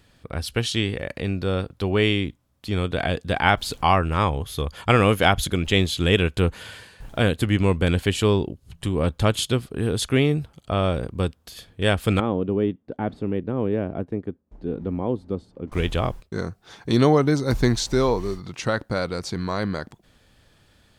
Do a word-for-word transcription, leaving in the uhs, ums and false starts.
especially in the the way, you know, the the apps are now. So I don't know if apps are going to change later to uh, to be more beneficial to uh, touch the uh, screen. Uh, but yeah, for now, the way the apps are made now, yeah, I think it, the the mouse does a great job. Yeah, and you know what it is? I think still the the trackpad that's in my MacBook